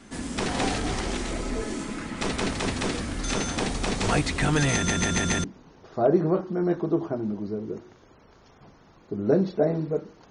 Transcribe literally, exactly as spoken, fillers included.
Might come in and फारिग वक्त में मैं कुतुब खाने में गुजर गया तो लंच टाइम पर